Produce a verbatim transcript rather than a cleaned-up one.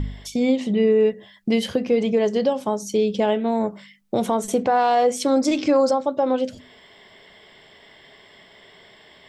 de, de trucs euh, dégueulasses dedans. Enfin, c'est carrément. Enfin, c'est pas. Si on dit qu'aux enfants de pas manger trop